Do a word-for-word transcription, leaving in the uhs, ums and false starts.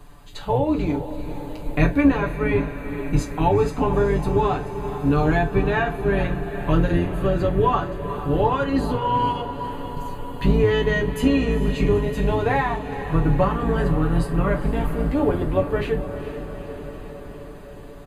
Told you. Epinephrine is always converted to what? Norepinephrine under the influence of what? Cortisol. P N M T, which you don't need to know that. But the bottom line is, what does norepinephrine do when your blood pressure